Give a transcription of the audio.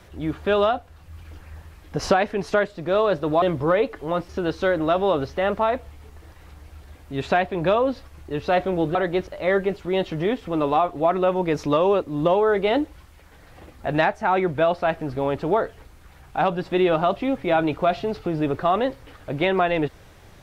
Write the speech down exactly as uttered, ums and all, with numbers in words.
You fill up, the siphon starts to go as the water break once to the certain level of the standpipe. Your siphon goes, your siphon will, water gets, air gets reintroduced when the water level gets low, lower again. And that's how your bell siphon is going to work. I hope this video helps you. If you have any questions, please leave a comment. Again, my name is